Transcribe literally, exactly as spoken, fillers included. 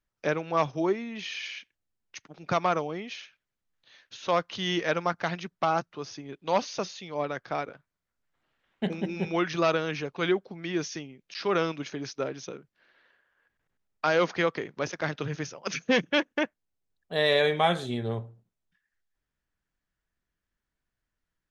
Era um arroz, tipo, com camarões, só que era uma carne de pato, assim. Nossa senhora, cara. Com um molho de laranja. Quando eu comi, assim, chorando de felicidade, sabe? Aí eu fiquei, ok, vai ser carne toda refeição. É, eu imagino.